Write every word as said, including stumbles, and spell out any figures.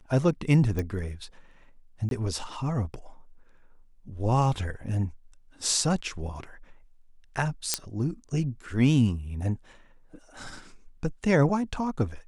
I looked into the graves, and it was horrible. Water, and such water, absolutely green, and... But there, why talk of it?